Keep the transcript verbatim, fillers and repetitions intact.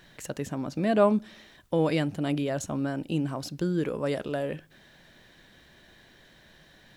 tillsammans med dem och egentligen agerar som en inhouse-byrå vad gäller